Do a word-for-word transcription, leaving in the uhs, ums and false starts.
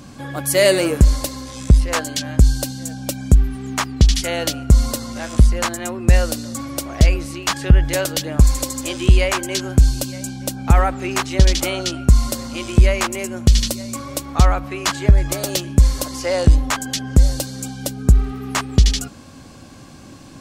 I'm telling you, I'm telling you, man. I'm telling you, back on ceiling and we mailing them. From A Z to the desert, them. N D A, nigga. R I P Jimmy Dean. N D A, nigga. R I P Jimmy Dean. I'm telling you.